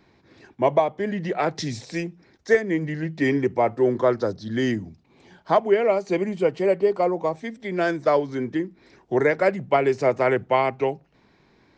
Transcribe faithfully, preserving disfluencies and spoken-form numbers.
mabapi le di-artists tse neng di le teng lepatong ka letsatsi leo. Ha boela ha sebediswa tjhelete e kalo ka fifty-nine thousand ho reka dipalesa tsa lepato